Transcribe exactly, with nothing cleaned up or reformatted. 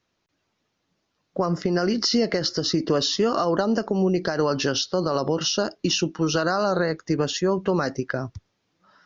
Quan finalitzi aquesta situació hauran de comunicar-ho al gestor de la borsa i suposarà la reactivació automàtica.